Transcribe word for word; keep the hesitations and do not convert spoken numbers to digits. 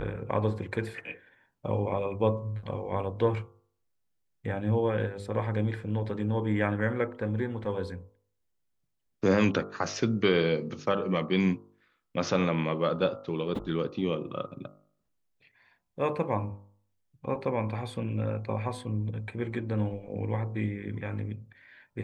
عضلة الكتف أو على البطن أو على الظهر. يعني هو صراحة جميل في النقطة دي، إن هو بي يعني بيعمل لك تمرين متوازن. فهمتك. حسيت ب- بفرق ما بين مثلا لما بدأت ولغاية دلوقتي ولا لا؟ اه طبعا. اه طبعا، تحسن تحسن كبير جدا، والواحد بي يعني